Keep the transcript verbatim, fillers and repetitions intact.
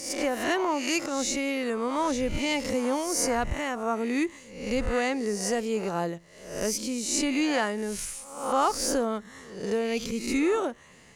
Ce qui a vraiment déclenché le moment où j'ai pris un crayon, c'est après avoir lu des poèmes de Xavier Graal. Parce que chez lui, il y a une force de l'écriture